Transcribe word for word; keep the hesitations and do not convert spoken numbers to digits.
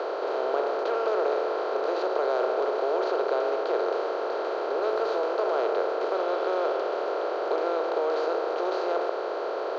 മറ്റുള്ളവരുടെ നിർദ്ദേശപ്രകാരം ഒരു കോഴ്സ് എടുക്കാൻ നിൽക്കരുത്. നിങ്ങൾക്ക് സ്വന്തമായിട്ട് ഇപ്പം നിങ്ങൾക്ക് ഒരു കോഴ്സ് ചൂസ് ചെയ്യാൻ